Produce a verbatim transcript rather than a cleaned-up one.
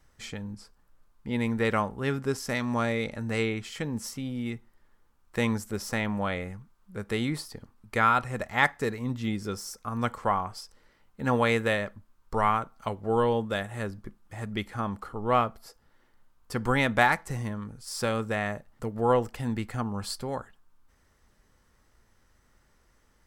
meaning they don't live the same way and they shouldn't see things the same way that they used to. God had acted in Jesus on the cross in a way that brought a world that has had become corrupt to bring it back to him so that the world can become restored.